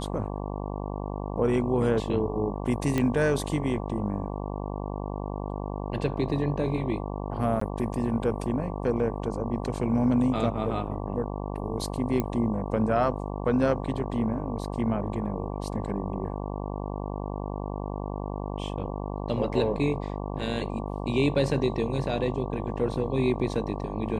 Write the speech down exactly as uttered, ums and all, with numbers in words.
उसका। और एक वो है अच्छा जो प्रीति जिंटा है, उसकी भी एक टीम है। अच्छा, प्रीति जिंटा की भी। हाँ, प्रीति जिंटा थी ना एक पहले एक्ट्रेस, अभी तो फिल्मों में नहीं हाँ काम हाँ हाँ करती, हाँ हाँ बट उसकी भी एक टीम है। पंजाब पंजाब की जो टीम है उसकी मालकिन है वो, उसने खरीदी है। अच्छा, तो मतलब और कि अ, यही पैसा देते होंगे सारे जो क्रिकेटर्स को, यही पैसा देते होंगे जो